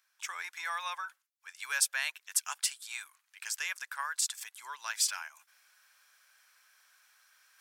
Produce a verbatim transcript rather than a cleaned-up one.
Troy A P R lover, with U S Bank, it's up to you because they have the cards to fit your lifestyle.